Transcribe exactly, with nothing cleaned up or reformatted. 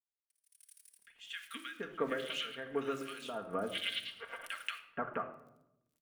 Piszcie w komentarzach, jak możemy się nazwać. Tak, tak.